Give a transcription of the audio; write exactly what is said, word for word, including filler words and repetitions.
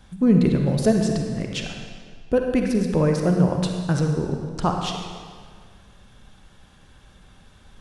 wounded a more sensitive nature, but Biggsy's boys are not, as a rule, touchy.